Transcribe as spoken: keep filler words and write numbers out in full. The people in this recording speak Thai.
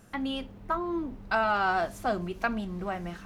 อันนี้ต้องเอ่อเสริมวิตามินด้วยไหมคะ